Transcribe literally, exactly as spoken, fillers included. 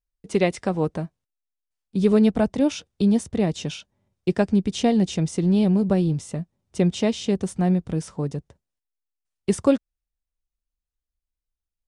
терять кого-то. Его не протрешь и не спрячешь, и как ни печально, чем сильнее мы боимся, тем чаще это с нами происходит. И сколько